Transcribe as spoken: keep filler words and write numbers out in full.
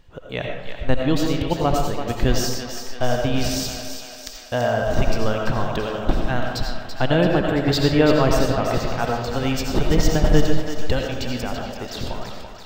But yeah, and then we also need one last thing, because uh, these uh, things alone can't do enough. And I know in my previous video I said about getting add-ons for these. For this method, you don't need to use add-ons, it's fine.